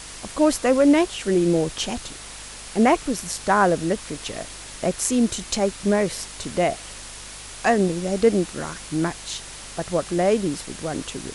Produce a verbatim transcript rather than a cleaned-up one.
Of course, they were naturally more chatty, and that was the style of literature that seemed to take most today. Only they didn't write much but what ladies would want to read.